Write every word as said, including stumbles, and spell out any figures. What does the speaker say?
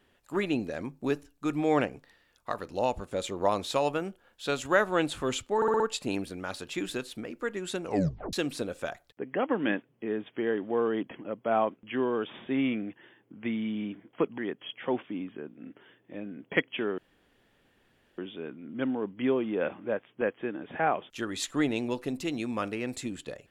greeting them with good morning. Harvard Law professor Ron Sullivan says reverence for sports teams in Massachusetts may produce an O. Simpson effect. The government is very worried about jurors seeing the Footbridge trophies and, and pictures and memorabilia that's that's in his house. Jury screening will continue Monday and Tuesday.